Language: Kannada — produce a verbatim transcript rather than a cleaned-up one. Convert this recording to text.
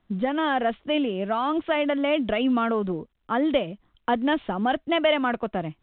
ಜನ ರಸ್ತೆಲಿ ರಾಂಗ್ ಸೈಡಲ್ಲೇ ಡ್ರೈವ್ ಮಾಡೋದು ಅಲ್ದೇ ಅದ್ನ ಸಮರ್ಥನೆ ಬೇರೆ ಮಾಡ್ಕೊತಾರೆ.